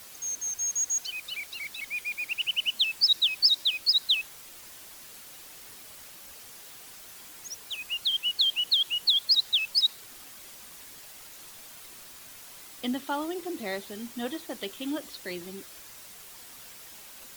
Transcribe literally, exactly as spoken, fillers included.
In the following comparison, notice that the kinglet's phrasing